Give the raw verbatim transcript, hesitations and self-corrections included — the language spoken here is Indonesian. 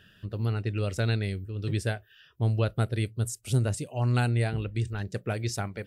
teman-teman nanti di luar sana nih untuk bisa membuat materi presentasi online yang lebih nancep lagi sampai